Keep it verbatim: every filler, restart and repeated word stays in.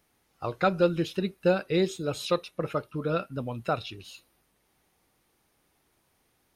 El cap del districte és la sotsprefectura de Montargis.